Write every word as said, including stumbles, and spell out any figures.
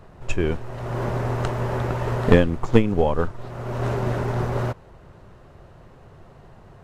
to in clean water.